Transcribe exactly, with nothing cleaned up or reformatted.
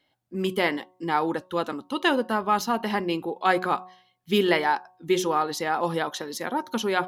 miten nämä uudet tuotannot toteutetaan, vaan saa tehdä niin kuin aika villejä visuaalisia ohjauksellisia ratkaisuja,